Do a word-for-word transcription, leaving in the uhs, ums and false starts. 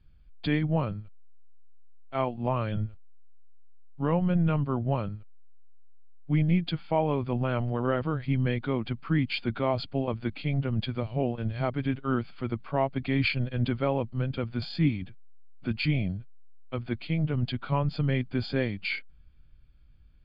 Day one. Outline. Roman number one. We need to follow the Lamb wherever he may go to preach the gospel of the kingdom to the whole inhabited earth for the propagation and development of the seed, the gene, of the kingdom to consummate this age.